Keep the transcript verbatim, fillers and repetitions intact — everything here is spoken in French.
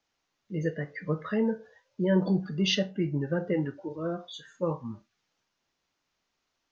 Les attaques reprennent et un groupe d'échappés d'une vingtaine de coureurs se forme.